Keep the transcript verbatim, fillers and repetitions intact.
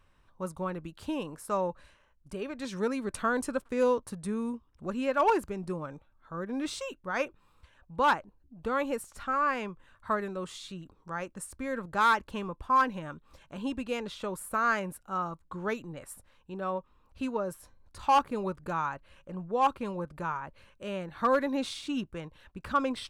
was going to be king. So David just really returned to the field to do what he had always been doing, herding the sheep, right? But during his time herding those sheep, right, the Spirit of God came upon him and he began to show signs of greatness. You know, he was talking with God and walking with God and herding his sheep and becoming